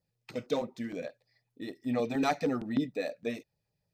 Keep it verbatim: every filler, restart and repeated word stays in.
but don't do that. You know, they're not going to read that. They